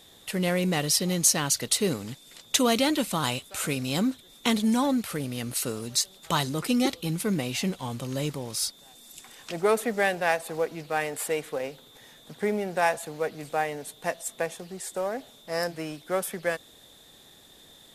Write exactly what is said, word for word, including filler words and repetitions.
veterinary medicine in Saskatoon to identify premium and non-premium foods by looking at information on the labels. The grocery brand diets are what you'd buy in Safeway. The premium diets are what you'd buy in a pet specialty store. And the grocery brand